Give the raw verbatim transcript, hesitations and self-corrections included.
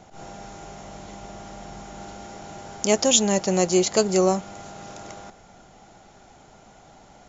я тоже на это надеюсь как дела